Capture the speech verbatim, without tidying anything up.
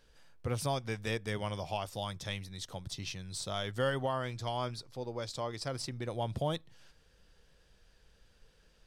But it's not that they're, they're one of the high-flying teams in this competition. So very worrying times for the West Tigers. Had a sin bin at one point.